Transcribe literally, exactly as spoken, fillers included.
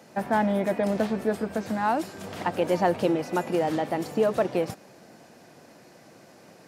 Estan i que té moltes sortides professionals. Aquest és el que més m'ha cridat l'atenció perquè